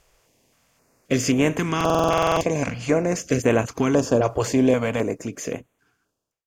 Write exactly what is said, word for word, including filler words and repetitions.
El siguiente mapa muestra las regiones desde las cuales será posible ver el eclipse.